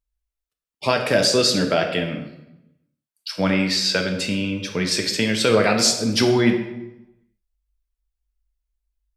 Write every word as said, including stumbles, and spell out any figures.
podcast listener back in twenty seventeen, twenty sixteen or so. Like I just enjoyed